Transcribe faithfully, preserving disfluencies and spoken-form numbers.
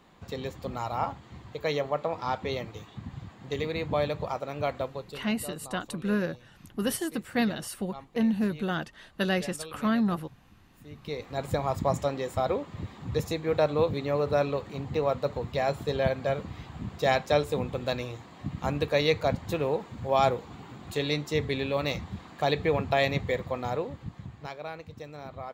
చెల్లిస్తున్నారా? ఇక ఇవ్వటం ఆపేయండి. డెలివరీ బాయ్లకు అదనంగా డబ్బు cases start to blur. Well, this is the premise for In Her Blood, the latest crime novel. CK Narasimha స్పష్టం చేశారు. డిస్ట్రిబ్యూటర్లు వినియోగదారులు ఇంటి వద్దకు గ్యాస్ సిలిండర్ చేర్చాల్సి ఉంటుందని, అందుకయ్యే ఖర్చులు వారు చెల్లించే బిల్లులోనే కలిపి ఉంటాయని పేర్కొన్నారు. నగరానికి చెందిన